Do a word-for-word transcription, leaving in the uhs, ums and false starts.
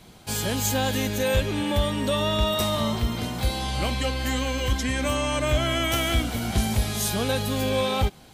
Senza di te il mondo non può più girare, solo tua